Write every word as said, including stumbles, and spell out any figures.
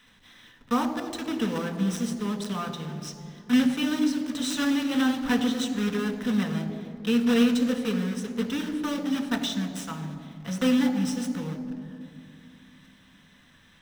brought them to the door of Missus Thorpe's lodgings, and the feelings of the discerning and unprejudiced reader of Camilla gave way to the feelings of the dutiful and affectionate son as they met Missus Thorpe.